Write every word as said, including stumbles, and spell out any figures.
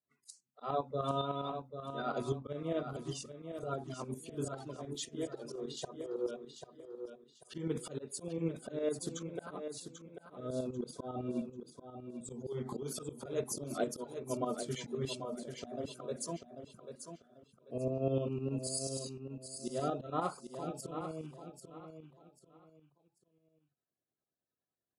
Aber ja, also bei mir würde ich sagen, haben viele Sachen reingespielt. Also ich habe ich habe viel mit Verletzungen äh, zu tun gehabt. Zu tun ähm, das waren das waren sowohl größere Verletzungen als auch immer mal zwischendurch mal zwischendurch Verletzungen. Und ja, danach kommt so